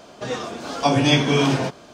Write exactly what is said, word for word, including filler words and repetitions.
अभिनयको